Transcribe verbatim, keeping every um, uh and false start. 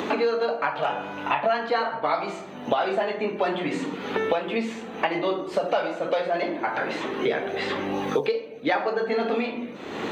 किती होतं अठरा, अठरा आणि चार बावीस, बावीस आणि तीन पंचवीस, पंचवीस आणि दोन सत्तावीस, सत्तावीस आणि अठ्ठावीस हे अठ्ठावीस. ओके, या पद्धतीने तुम्ही